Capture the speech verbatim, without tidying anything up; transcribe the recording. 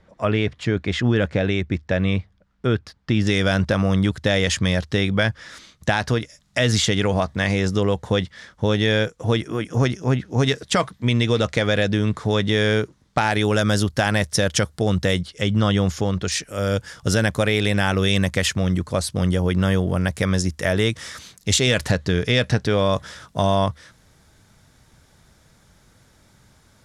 a lépcsők, és újra kell építeni öt-tíz évente mondjuk teljes mértékben. Tehát, hogy ez is egy rohadt nehéz dolog, hogy, hogy, hogy, hogy, hogy, hogy, hogy csak mindig oda keveredünk, hogy pár jó lemez után egyszer csak pont egy, egy nagyon fontos, a zenekar élén álló énekes mondjuk azt mondja, hogy na jó van, nekem ez itt elég, és érthető, érthető a, a